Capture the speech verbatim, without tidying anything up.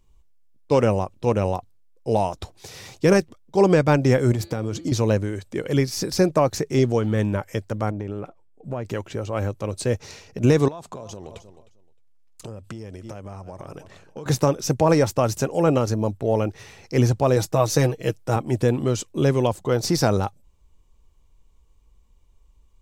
todella, todella laatu. Ja näitä kolmea bändiä yhdistää myös iso levyyhtiö. Eli sen taakse ei voi mennä, että bändillä vaikeuksia olisi aiheuttanut se, että levylafka olisi ollut pieni tai vähävarainen. Oikeastaan se paljastaa sitten sen olennaisimman puolen, eli se paljastaa sen, että miten myös levylafkojen sisällä